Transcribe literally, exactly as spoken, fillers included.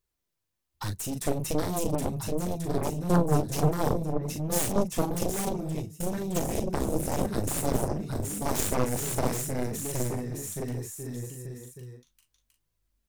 T twenty-nine, T twenty-nine, twenty-nine, twenty-nine, twenty-nine, twenty-nine, twenty-nine,